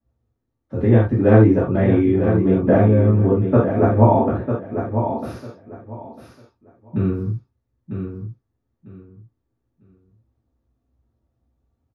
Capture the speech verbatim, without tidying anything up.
Thật đấy à? Thực ra thì dạo này, ờ, mình đang, ơ, muốn tập lạc võ bạn ạ. Ừm. Ừm. Ừm. Ừm.